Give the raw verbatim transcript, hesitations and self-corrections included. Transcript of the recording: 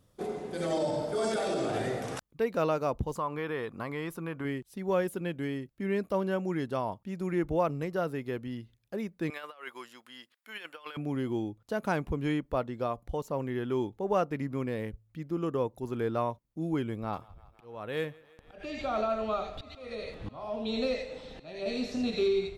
ကျွန်တော်ပြောကြလိုပါတယ်တိတ်ကာလကဖော်ဆောင်ခဲ့တဲ့နိုင်ငံရေးစနစ်တွေစီးပွားရေးစနစ်တွေပြည်တွင်းတောင်းကျမ်းမှုတွေကြောင့်ပြည်သူတွေဘဝနှိမ့်ကျစေခဲ့ပြီးအဲ့ဒီသင်ခန်းစာတွေကိုယူပြီးပြုပြင်ပြောင်းလဲမှုတွေကိုကြက်ခိုင်ဖွံ့ဖြိုးရေးပါတီကဖော်ဆောင်နေတယ်လို့ပုဗ္ဗသတိမျိုးနဲ့ပြည်သူ့လွှတ်တော်ကိုယ်စားလှယ်လောင်းဦးဝေလွင်ကပြောပါတယ်အတိတ်ကာလတုန်းကဖြစ်ခဲ့တဲ့မအောင်မြင်တဲ့နိုင်ငံရေးစနစ်တွေ